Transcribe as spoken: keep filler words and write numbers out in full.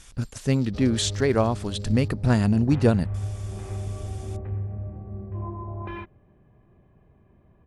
But the thing to do straight off was to make a plan, and we done it.